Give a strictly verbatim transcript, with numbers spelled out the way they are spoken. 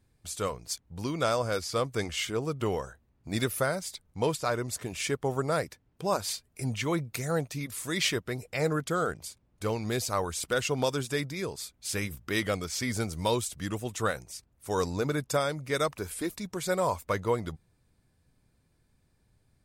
Stones, Blue Nile has something she'll adore. Need it fast? Most items can ship overnight. Plus, enjoy guaranteed free shipping and returns. Don't miss our special Mother's Day deals. Save big on the season's most beautiful trends. For a limited time, get up to fifty percent off by going to